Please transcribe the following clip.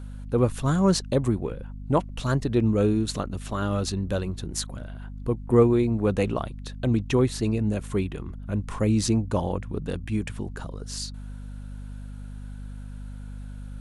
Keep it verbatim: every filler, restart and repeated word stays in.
There were flowers everywhere, not planted in rows like the flowers in Bellington Square, but growing where they liked and rejoicing in their freedom and praising God with their beautiful colours.